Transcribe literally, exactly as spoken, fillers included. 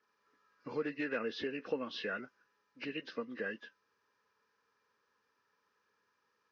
Relégué vers les séries provinciales, Gerrit van Geit